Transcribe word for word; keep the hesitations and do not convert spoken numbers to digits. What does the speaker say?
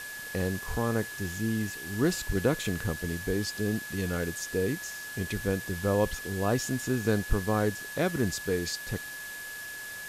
and chronic disease risk reduction company based in the United States. Intervent develops, licenses, and provides evidence-based tech